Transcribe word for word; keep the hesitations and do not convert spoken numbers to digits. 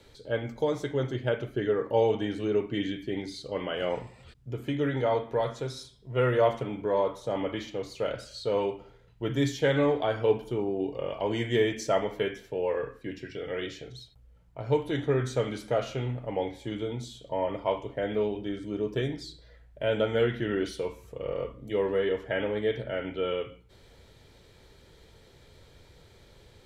and consequently had to figure all of these little P G things on my own. The figuring out process very often brought some additional stress. So with this channel, I hope to uh, alleviate some of it for future generations. I hope to encourage some discussion among students on how to handle these little things. And I'm very curious of uh, your way of handling it and uh,